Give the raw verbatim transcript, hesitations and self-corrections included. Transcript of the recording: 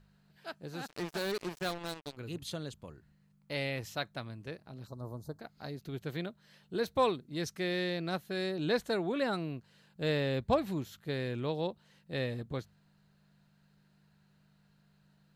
Eso es, irse a una en concreto. Gibson Les Paul. Exactamente, Alejandro Fonseca, ahí estuviste fino. Les Paul, y es que nace Lester William eh, Poifus, que luego, eh, pues...